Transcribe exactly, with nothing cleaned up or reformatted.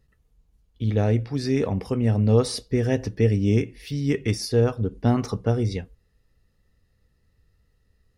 Il a épousé en premières noces Perrette Périer, fille et sœur de peintres parisiens.